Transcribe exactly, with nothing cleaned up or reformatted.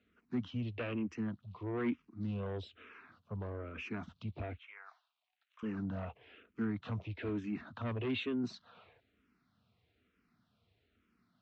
big heated dining tent, great meals from our uh, chef Deepak here, and uh, very comfy, cozy accommodations.